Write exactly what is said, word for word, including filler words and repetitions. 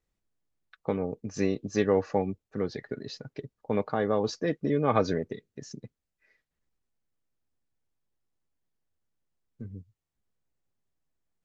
この ゼロ フォームプロジェクトでしたっけ？この会話をしてっていうのは初めてですね。うん